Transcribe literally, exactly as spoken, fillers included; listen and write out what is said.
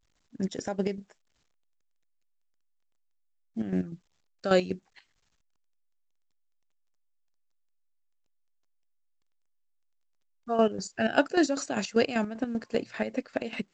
شيء صعب جدا. مم. طيب. خالص انا اكتر شخص عشوائي عامه ممكن تلاقيه في حياتك في اي حته.